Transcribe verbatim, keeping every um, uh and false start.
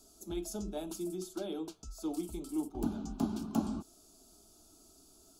Let's make some dents in this rail so we can glue pull them.